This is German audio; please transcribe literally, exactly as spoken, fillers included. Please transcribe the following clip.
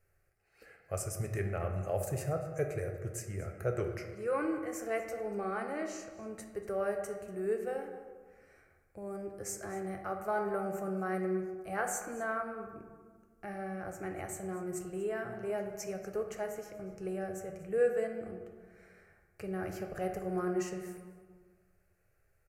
Was es mit dem Namen auf sich hat, erklärt Lucia Carducci. Lion ist rätoromanisch und bedeutet Löwe und ist eine Abwandlung von meinem ersten Namen. Äh, also mein erster Name ist Lea, Lea Lucia Carducci heiße ich und Lea ist ja die Löwin und genau, ich habe rätoromanische